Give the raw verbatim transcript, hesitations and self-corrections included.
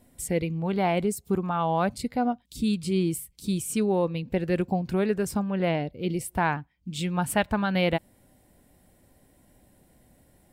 serem mulheres por uma ótica que diz que se o homem perder o controle da sua mulher, ele está, de uma certa maneira,